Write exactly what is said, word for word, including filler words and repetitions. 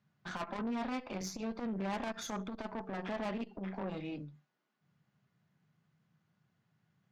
Japoniarrek ez zioten beharrak sortutako platerrari uko egin.